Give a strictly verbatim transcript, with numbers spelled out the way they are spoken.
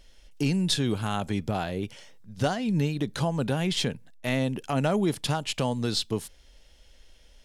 into Hervey Bay, they need accommodation. And I know we've touched on this before.